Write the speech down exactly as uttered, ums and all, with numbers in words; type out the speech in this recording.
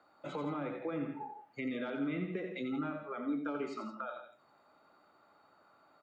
en forma de cuenco, generalmente en una ramita horizontal.